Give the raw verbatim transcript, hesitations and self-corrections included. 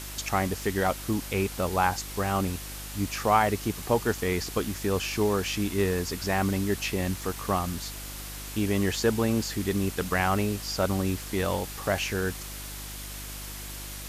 trying to figure out who ate the last brownie. You try to keep a poker face, but you feel sure she is examining your chin for crumbs. Even your siblings who didn't eat the brownie suddenly feel pressured